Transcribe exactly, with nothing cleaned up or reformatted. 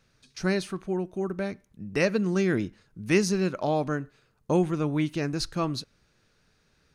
Transfer portal quarterback Devin Leary visited Auburn over the weekend. This comes